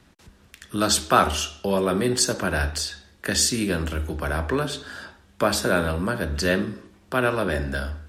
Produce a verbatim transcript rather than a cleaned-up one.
Les parts o elements separats que siguen recuperables passaran al magatzem per a la venda.